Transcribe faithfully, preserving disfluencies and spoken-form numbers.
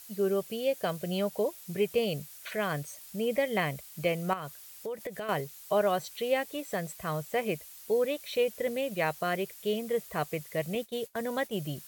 यूरोपीय कंपनियों को ब्रिटेन, फ्रांस, नीदरलैंड, डेनमार्क, पुर्तगाल और ऑस्ट्रिया की संस्थाओं सहित पूरे क्षेत्र में व्यापारिक केंद्र स्थापित करने की अनुमति दी।